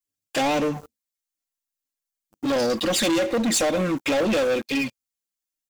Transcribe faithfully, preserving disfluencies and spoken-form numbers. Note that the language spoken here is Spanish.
Claro. Lo otro sería cotizar en el cloud y a ver qué,